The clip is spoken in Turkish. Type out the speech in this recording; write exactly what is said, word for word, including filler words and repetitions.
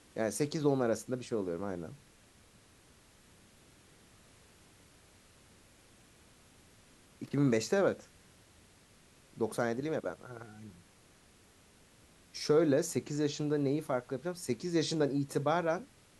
Yani sekiz on arasında bir şey oluyorum aynen. iki bin beşte evet. doksan yediliyim ya ben. Ha, aynen. Şöyle sekiz yaşında neyi farklı yapacağım? sekiz yaşından itibaren